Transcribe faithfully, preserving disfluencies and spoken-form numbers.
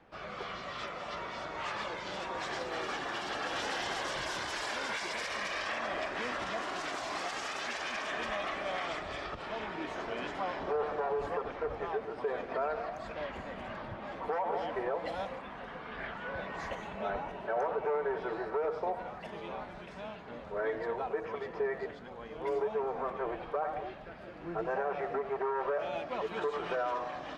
At the same time, quarter scale. Right. Now what they're doing is a reversal, where you literally take it, roll it over onto its back, and then as you bring it over, it comes down